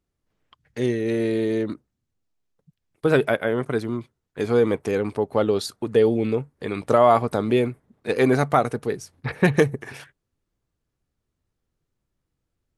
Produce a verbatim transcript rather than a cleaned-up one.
Eh, pues a, a- a mí me parece un- eso de meter un poco a los de uno en un trabajo también, e- en esa parte, pues.